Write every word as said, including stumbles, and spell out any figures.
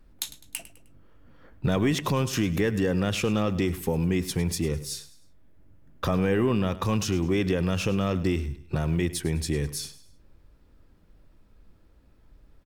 Na which country get their National Day for May twentieth? Cameroon na country wey their National Day na May twentieth.